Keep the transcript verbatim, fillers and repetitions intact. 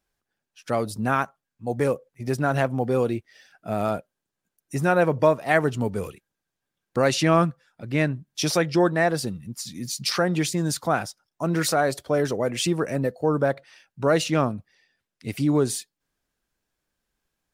Stroud's not mobile. He does not have mobility. Uh, he does not have above average mobility. Bryce Young, again, just like Jordan Addison, it's, it's a trend you're seeing in this class. Undersized players at wide receiver and at quarterback. Bryce Young, if he was